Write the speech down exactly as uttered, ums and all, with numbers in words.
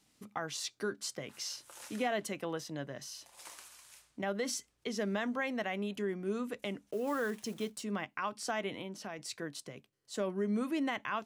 are skirt steaks. You gotta take a listen to this. Now this is a membrane that I need to remove in order to get to my outside and inside skirt steak. So removing that out